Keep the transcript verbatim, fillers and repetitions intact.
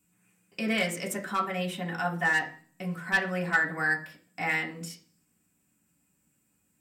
It is. It's a combination of that incredibly hard work and